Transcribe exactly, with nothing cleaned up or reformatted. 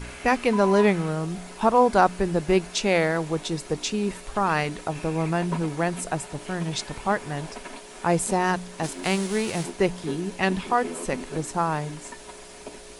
Back in the living room, huddled up in the big chair, which is the chief pride of the woman who rents us the furnished apartment, I sat as angry as Dickie and heartsick besides.